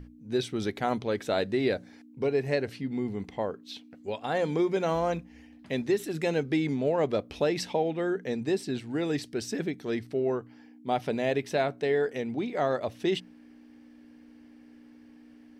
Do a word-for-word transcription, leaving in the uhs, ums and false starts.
this was a complex idea, but it had a few moving parts. Well, I am moving on, and this is going to be more of a placeholder, and this is really specifically for my fanatics out there, and we are officially